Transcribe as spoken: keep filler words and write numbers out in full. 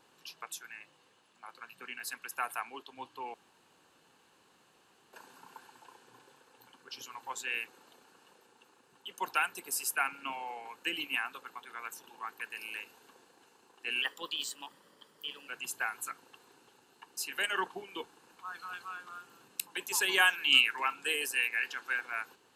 partecipazione, la maratona di Torino è sempre stata molto molto, poi ci sono cose importanti che si stanno delineando per quanto riguarda il futuro anche delle, del podismo di lunga distanza. Silvano Rukundo, vai, vai, vai, vai. ventisei anni, ruandese, gareggia per